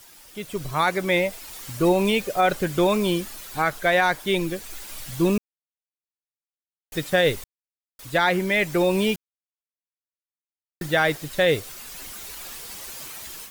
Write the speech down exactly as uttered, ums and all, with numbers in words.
किछु भाग में डोंगीक अर्थ डोंगी आ कयाकिंग दुनू छै, जाहि में डोंगी जाइत छै।